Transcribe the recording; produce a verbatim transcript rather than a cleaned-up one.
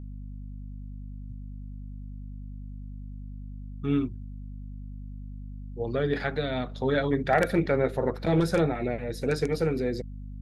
امم والله دي حاجة قوية أوي. أنت عارف، أنت أنا فرجتها مثلا على سلاسل مثلا زي